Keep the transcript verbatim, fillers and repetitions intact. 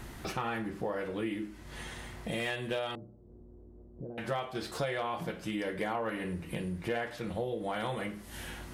time before I had to leave. And uh, I dropped this clay off at the uh, gallery in, in Jackson Hole, Wyoming.